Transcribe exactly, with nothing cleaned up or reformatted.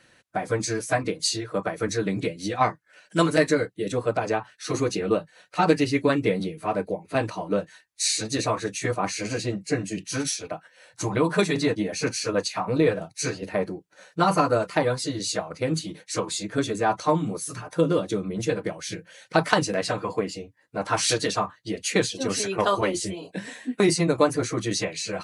百分之三点七 和百分之零点一二。那么在这儿也就和大家说说结论，他的这些观点引发的广泛讨论，实际上是缺乏实质性证据支持的。主流科学界也是持了强烈的质疑态度。NASA 的太阳系小天体首席科学家汤姆斯塔特勒就明确的表示，它看起来像颗彗星，那它实际上也确实就是颗彗星。彗星的观测数据显示，